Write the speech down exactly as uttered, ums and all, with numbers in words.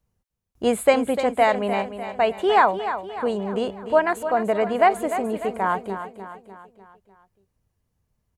Il semplice termine pai tiao, quindi, può nascondere diversi significati.